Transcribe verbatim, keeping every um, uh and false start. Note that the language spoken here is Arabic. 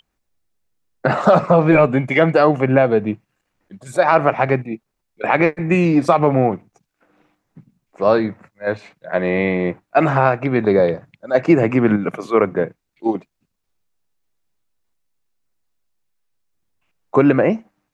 ابيض، انت جامده قوي في اللعبه دي. انت ازاي عارفه الحاجات دي؟ الحاجات دي صعبه موت. طيب ماشي يعني. انا هجيب اللي جايه، انا اكيد هجيب اللي في الزوره الجايه. قولي. كل ما ايه؟